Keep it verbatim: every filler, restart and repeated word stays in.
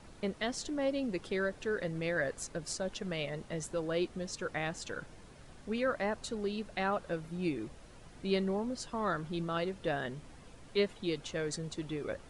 In estimating the character and merits of such a man as the late Mister Astor, we are apt to leave out of view the enormous harm he might have done if he had chosen to do it.